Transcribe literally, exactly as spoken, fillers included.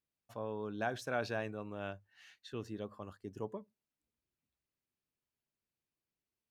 luisteraar zijn, dan uh, zullen we het hier ook gewoon nog een keer droppen.